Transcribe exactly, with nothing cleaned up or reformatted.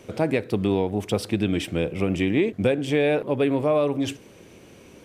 Tak jak to było wówczas, kiedy myśmy rządzili, będzie obejmowała również